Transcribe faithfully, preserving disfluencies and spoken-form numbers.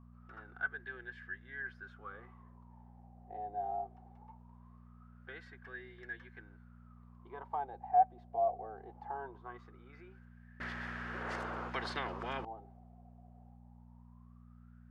And I've been doing this for years this way. And uh, basically, you know, you can, you got to find that happy spot where it turns nice and easy, but it's not wobbling.